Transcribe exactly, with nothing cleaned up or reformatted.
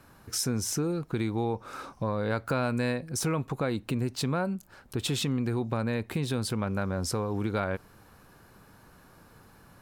잭슨스 그리고 어 약간의 슬럼프가 있긴 했지만 또 칠십 년대 후반에 퀸시 존스를 만나면서 우리가 알